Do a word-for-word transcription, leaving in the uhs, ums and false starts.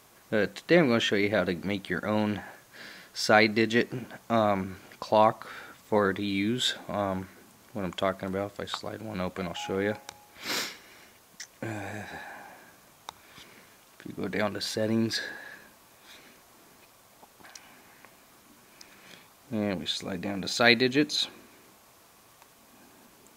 Uh, today I'm going to show you how to make your own side digit um, clock for to use. Um, what I'm talking about, if I slide one open, I'll show you. Uh, if you go down to settings, and we slide down to side digits.